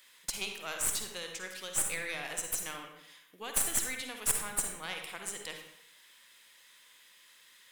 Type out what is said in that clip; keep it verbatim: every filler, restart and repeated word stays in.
take us to the driftless area as it's known. What's this region of Wisconsin like? How does it differ?